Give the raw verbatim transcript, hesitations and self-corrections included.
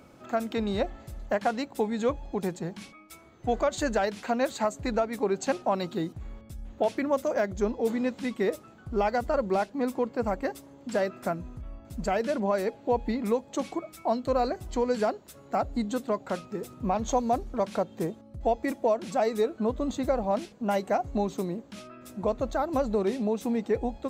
খানকে নিয়ে একাধিক অভিযোগ উঠেছে। প্রকাশ্যে জায়েদ খানের শাস্তির দাবি করেছেন অনেকেই। পপির মতো একজন অভিনেত্রীকে লাগাতার ব্ল্যাকমেল করতে থাকে জায়েদ খান। জায়েদের ভয়ে পপি লোকচক্ষুর অন্তরালে চলে যান তার ইজ্জত রক্ষার্থে, মান সম্মান রক্ষার্থে। পপির পর জায়েদের নতুন শিকার হন নায়িকা মৌসুমী। গত চার মাস ধরেই মৌসুমীকে উক্ত